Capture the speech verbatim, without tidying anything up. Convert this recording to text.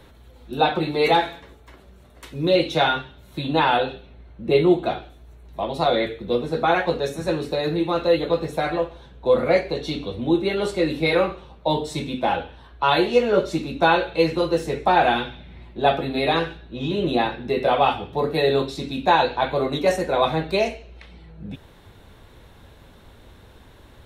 la primera mecha final de nuca. Vamos a ver dónde se para. Contéstenselo ustedes mismos antes de yo contestarlo. Correcto, chicos. Muy bien los que dijeron occipital. Ahí en el occipital es donde se para la primera línea de trabajo, porque del occipital a coronilla se trabajan ¿qué?